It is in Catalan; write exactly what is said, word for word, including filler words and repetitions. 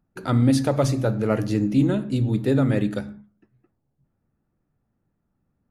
Amb més capacitat de l'Argentina i vuitè d'Amèrica.